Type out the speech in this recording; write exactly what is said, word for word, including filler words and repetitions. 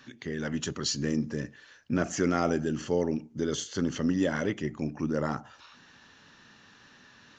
che è la vicepresidente nazionale del Forum delle associazioni familiari, che concluderà